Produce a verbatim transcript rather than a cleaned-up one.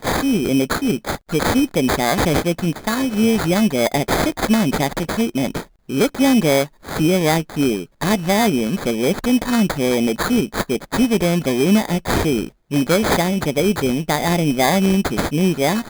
He indicates the chief himself as fifty-five years younger at six months after treatment. Look younger, feel like you. Add volume to lift and contour in the cheeks with Juvederm Voluma X C. Reverse signs of aging by adding volume to smooth out,